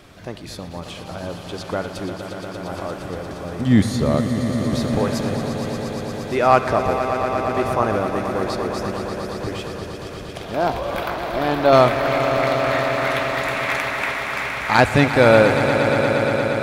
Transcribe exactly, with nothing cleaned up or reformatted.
Thank you so much. I have just gratitude in my heart for everybody. You suck. Who supports me. The Odd Couple. You can be funny about being very serious. Thank you. I appreciate it. Yeah. And uh, I think uh,